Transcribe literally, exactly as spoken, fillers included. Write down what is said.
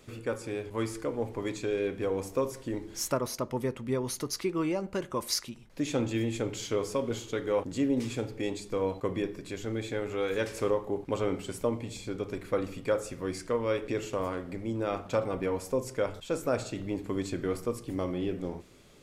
Kwalifikację wojskową w powiecie białostockim. Starosta powiatu białostockiego Jan Perkowski. tysiąc dziewięćdziesiąt trzy osoby, z czego dziewięćdziesiąt pięć to kobiety. Cieszymy się, że jak co roku możemy przystąpić do tej kwalifikacji wojskowej. Pierwsza gmina Czarna Białostocka, szesnaście gmin w powiecie białostockim, mamy jedną